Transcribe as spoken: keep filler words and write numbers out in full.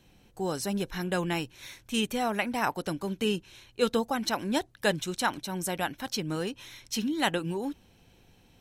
của doanh nghiệp hàng đầu này, thì theo lãnh đạo của tổng công ty, yếu tố quan trọng nhất cần chú trọng trong giai đoạn phát triển mới chính là đội ngũ.